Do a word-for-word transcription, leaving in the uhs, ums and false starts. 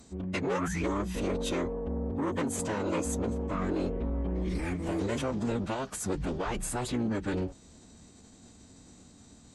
It means your future. Morgan Stanley Smith Barney. The little blue box with the white satin ribbon.